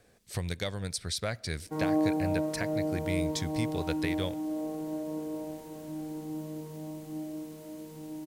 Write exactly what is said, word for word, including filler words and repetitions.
from the government's perspective, that could end up technically being two people that they don't